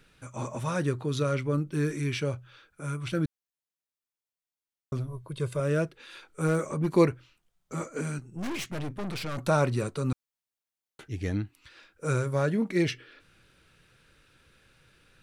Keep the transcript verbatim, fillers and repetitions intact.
A, a vágyakozásban, és a, most nem a kutyafáját, amikor nem ismerjük pontosan a tárgyát, annak igen. vágyunk, és